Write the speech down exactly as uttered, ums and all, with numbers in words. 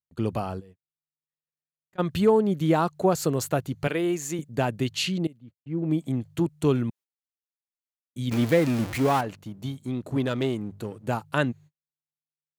globale. Campioni di acqua sono stati presi da decine di fiumi in tutto il mondo. I livelli più alti di inquinamento da anni